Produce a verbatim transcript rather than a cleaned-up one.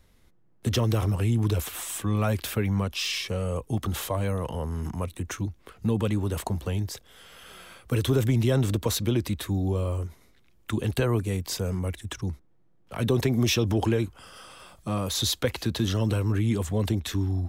The gendarmerie would have liked very much uh, open fire on Marc Dutroux. Nobody would have complained. But it would have been the end of the possibility to uh, to interrogate uh, Marc Dutroux. I don't think Michel Bourlet uh, suspected the gendarmerie of wanting to